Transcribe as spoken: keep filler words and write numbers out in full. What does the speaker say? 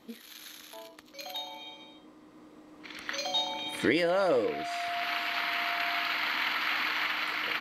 Three of those.